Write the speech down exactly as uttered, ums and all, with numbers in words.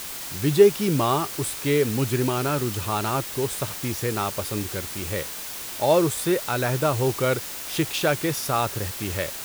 विजय की माँ उसके मुजरिमाना रुझानात को सख्ती से नापसंद करती है और उससे अलहदा होकर शिक्षा के साथ रहती है।